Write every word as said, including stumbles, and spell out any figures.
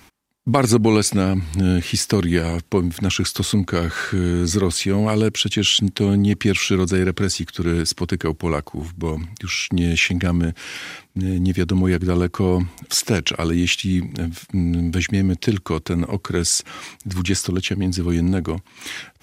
Bardzo bolesna historia w naszych stosunkach z Rosją, ale przecież to nie pierwszy rodzaj represji, który spotykał Polaków, bo już nie sięgamy nie wiadomo jak daleko wstecz, ale jeśli weźmiemy tylko ten okres dwudziestolecia międzywojennego,